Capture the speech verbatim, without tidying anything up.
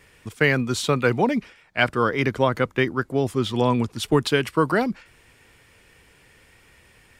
The Fan this Sunday morning. After our eight o'clock update, Rick Wolf is along with the Sports Edge program.